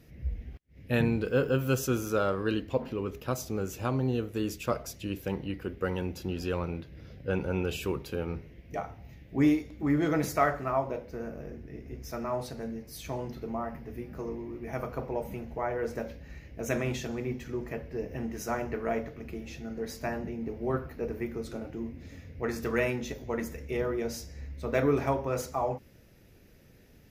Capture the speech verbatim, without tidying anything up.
And if this is uh, really popular with customers, how many of these trucks do you think you could bring into New Zealand in, in the short term? Yeah, we, we we're going to start now that uh, it's announced and it's shown to the market, the vehicle. We have a couple of inquiries that, as I mentioned, we need to look at the, and design the right application, understanding the work that the vehicle is going to do, what is the range, what is the areas. So that will help us out.